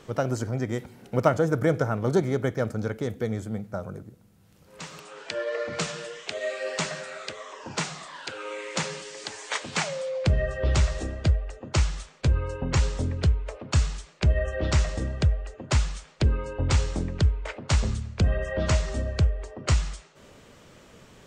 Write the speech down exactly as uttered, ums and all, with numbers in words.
मतंग खाजे मतंग ब्रेम हाँ लौजगे break थोंजरके impact news में तारोने